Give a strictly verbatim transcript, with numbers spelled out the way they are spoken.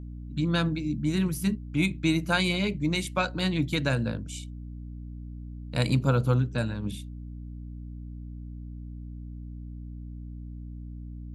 Bilmem bilir misin? Büyük Britanya'ya güneş batmayan ülke derlermiş. Yani imparatorluk derlermiş.